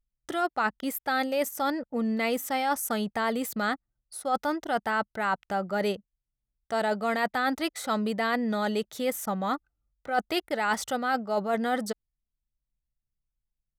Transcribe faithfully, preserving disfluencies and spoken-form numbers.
स्वतन्त्र पाकिस्तानले सन् उन्नाइस सय सैँतालिसमा स्वतन्त्रता प्राप्त गरे, तर गणतान्त्रिक संविधान नलेखिएसम्म प्रत्येक राष्ट्रमा गभर्नर जनरलको नियुक्ति गरिन्थ्यो।